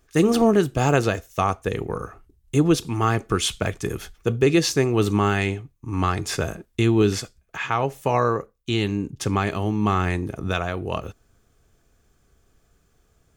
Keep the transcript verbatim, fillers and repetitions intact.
things weren't as bad as I thought they were. It was my perspective. The biggest thing was my mindset. It was how far into my own mind that I was.